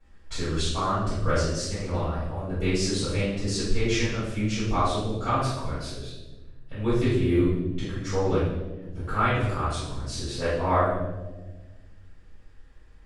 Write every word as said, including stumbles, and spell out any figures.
To respond to present stimuli on the basis of anticipation of future possible consequences, and with a view to controlling the kind of consequences that are